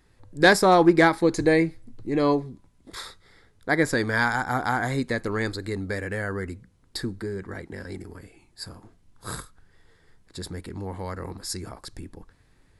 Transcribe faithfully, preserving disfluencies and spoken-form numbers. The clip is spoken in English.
that's all we got for today. You know, like I say, man, I, I, I hate that the Rams are getting better. They're already too good right now anyway. So just make it more harder on the Seahawks people.